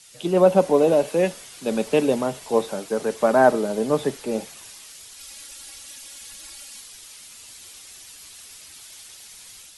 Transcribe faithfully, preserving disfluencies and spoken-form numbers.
aquí le vas a poder hacer de meterle más cosas, de repararla, de no sé qué.